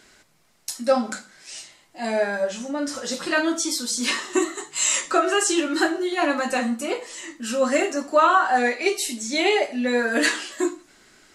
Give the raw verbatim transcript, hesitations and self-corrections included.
Donc, euh, je vous montre, j'ai pris la notice aussi. Comme ça, si je m'ennuie à la maternité, j'aurai de quoi euh, étudier le...